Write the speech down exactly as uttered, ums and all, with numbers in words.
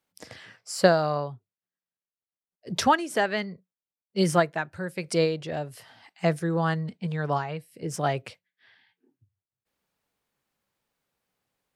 So twenty-seven is like that perfect age of everyone in your life is like